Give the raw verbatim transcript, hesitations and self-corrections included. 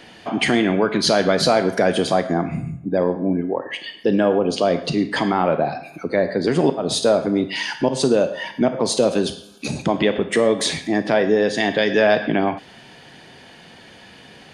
and train and working side by side with guys just like them that were wounded warriors that know what it's like to come out of that, okay? Because there's a lot of stuff. I mean, most of the medical stuff is pump you up with drugs, anti this, anti that, you know.